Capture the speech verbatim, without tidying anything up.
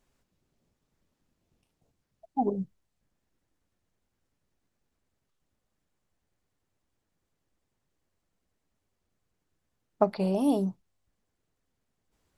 Uy. Ok.